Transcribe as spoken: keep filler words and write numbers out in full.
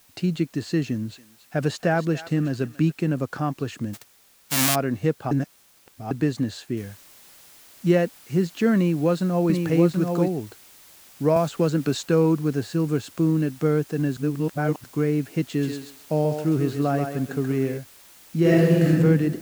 strategic decisions have established him as a beacon of accomplishment in modern hip-hop and the business sphere. Yet, his journey wasn't always paved wasn't with always gold. Ross wasn't bestowed with a silver spoon at birth and his little grave hitches all through his life and career. Yet he converted